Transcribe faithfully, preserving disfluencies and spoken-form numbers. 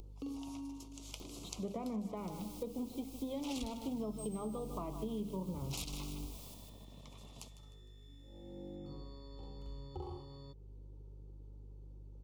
De tant en tant, que consistia en anar fins al final del pati i tornar.